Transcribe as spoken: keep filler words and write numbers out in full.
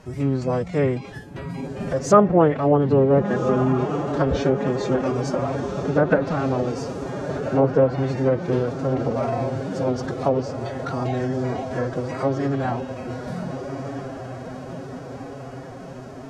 He was like, hey, at some point I want to do a record where you kind of showcase your other stuff. Because at that time I was North Dallas music director of Political Album, so I was, I was commenting, I was in and out.